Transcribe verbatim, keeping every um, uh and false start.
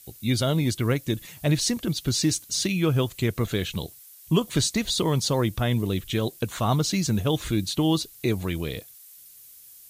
Use only as directed, and if symptoms persist, see your healthcare professional. Look for Stiff Sore and Sorry Pain Relief Gel at pharmacies and health food stores everywhere.